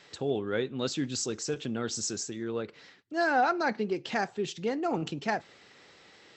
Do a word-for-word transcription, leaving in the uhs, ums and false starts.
toll, right? Unless you're just like such a narcissist that you're like, no, nah, I'm not going to get catfished again. No one can catfish